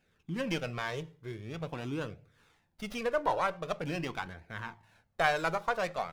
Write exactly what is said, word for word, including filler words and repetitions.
เรื่องเดียวกันไหมหรือเป็นคนละเรื่องจริงๆแล้วต้องบอกว่ามันก็เป็นเรื่องเดียวกันนะฮะแต่เราต้องเข้าใจก่อน